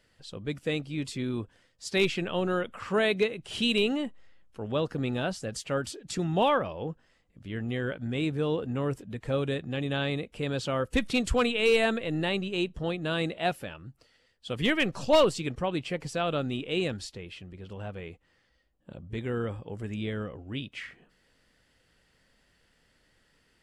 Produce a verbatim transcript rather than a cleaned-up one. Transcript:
So big thank you to station owner Craig Keating for welcoming us. That starts tomorrow. If you're near Mayville, North Dakota, ninety-nine K M S R, fifteen twenty A M and ninety-eight point nine F M. So if you're even close, you can probably check us out on the A M station because it'll have a, a bigger over-the-air reach.